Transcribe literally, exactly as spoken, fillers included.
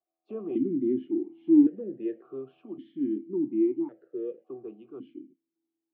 尖尾弄蝶属是弄蝶科竖翅弄蝶亚科中的一个属。